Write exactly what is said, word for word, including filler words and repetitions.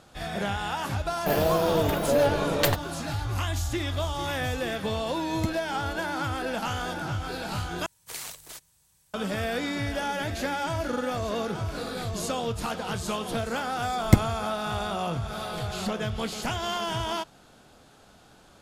صوتت از صوت رب شده مشتاق